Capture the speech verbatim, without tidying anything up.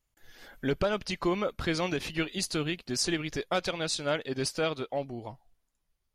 Le Panoptikum présente des figures historiques, des célébrités internationales et des stars de Hambourg.